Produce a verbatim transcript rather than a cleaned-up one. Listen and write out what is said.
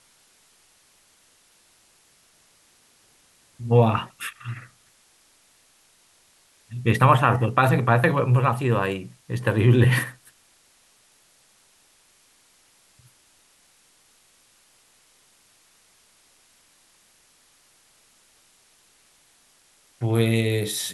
Buah, estamos hartos. Parece que, parece que hemos nacido ahí. Es terrible. Pues